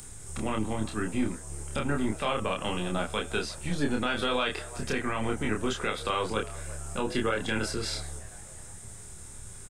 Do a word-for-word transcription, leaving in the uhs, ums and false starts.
one I'm going to review. I've never even thought about owning a knife like this. Usually the knives I like to take around with me are bushcraft styles like L T Wright Genesis,